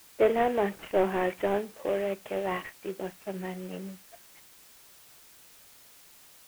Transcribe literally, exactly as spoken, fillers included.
دلم از شوهرجان پره که وقتی واسه من نمیذاره.